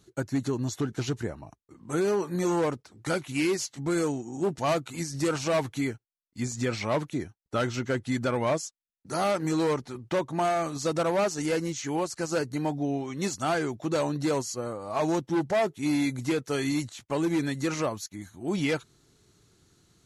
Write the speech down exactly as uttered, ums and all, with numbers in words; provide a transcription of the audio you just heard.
— ответил настолько же прямо. «Был, милорд, как есть был, лупак из державки». «Из державки? Так же, как и Дарваз?» «Да, милорд, токма за Дарваза я ничего сказать не могу, не знаю, куда он делся, а вот лупак и где-то и половина державских уехал».